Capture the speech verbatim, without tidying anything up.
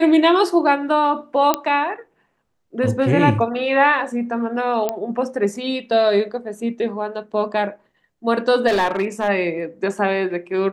terminamos jugando póker Ok. después de la comida, así tomando un, un postrecito y un cafecito y jugando póker, muertos de la risa de, ya sabes, de que